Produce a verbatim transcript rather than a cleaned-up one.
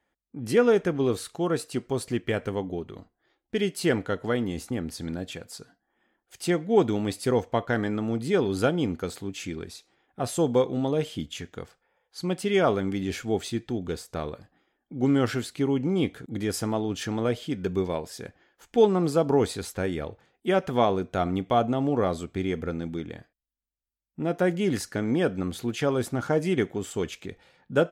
Дело это было в скорости после пятого года, перед тем, как войне с немцами начаться. В те годы у мастеров по каменному делу заминка случилась, особо у малахитчиков. С материалом, видишь, вовсе туго стало. Гумешевский рудник, где самолучший малахит добывался, в полном забросе стоял, и отвалы там не по одному разу перебраны были. На Тагильском медном случалось находили кусочки, да